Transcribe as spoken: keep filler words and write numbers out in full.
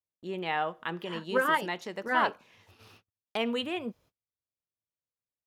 you know, I'm going to use right, as much of the clock. Right. And we didn't